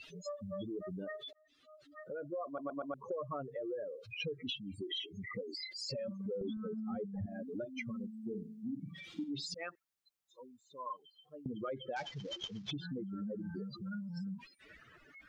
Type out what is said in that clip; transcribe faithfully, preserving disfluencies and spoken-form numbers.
video of that. And I brought my, my, my Korhan Erel, Turkish musician, who plays samplers, plays iPad, electronic things. We, we were sampling his own songs, playing them right back to them, and it just made the night and day.